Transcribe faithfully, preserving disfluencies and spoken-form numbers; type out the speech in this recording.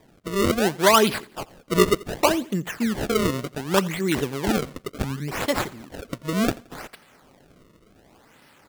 The lifestyle, it is a quite and true saying that the luxuries of life become the necessities of the next.